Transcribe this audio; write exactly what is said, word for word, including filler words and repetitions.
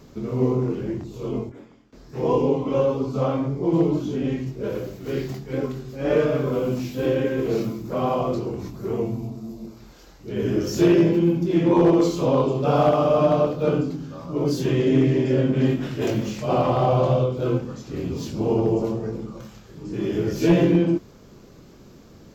Nur zum Vogelsang, Musik der Blicke, Herren stehen kahl und krumm. Wir sind die Soldaten und ziehen mit den Spaten ins Moor. Wir sind